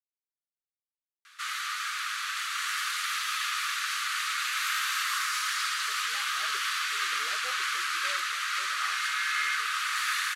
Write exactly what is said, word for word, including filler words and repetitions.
It's not on the, in the level because, you know, like, there's a lot of action.